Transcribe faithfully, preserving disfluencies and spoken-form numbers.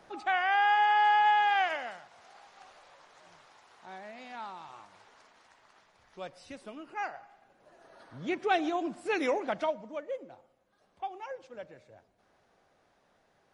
不气儿。哎呀，说起孙孩一转悠子溜可找不着人呢，跑哪儿去了这是？